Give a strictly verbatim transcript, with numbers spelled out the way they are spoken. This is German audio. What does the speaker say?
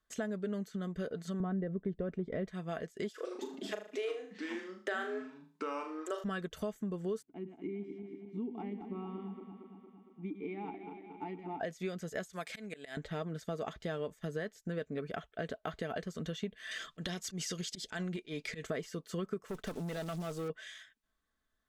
lange Bindung zu einem, zu einem Mann, der wirklich deutlich älter war als ich. Und ich habe den, den dann, dann nochmal getroffen, bewusst, als ich so alt war, wie er alt war, als wir uns das erste Mal kennengelernt haben. Das war so acht Jahre versetzt. Ne? Wir hatten, glaube ich, acht, acht Jahre Altersunterschied. Und da hat es mich so richtig angeekelt, weil ich so zurückgeguckt habe und mir dann nochmal so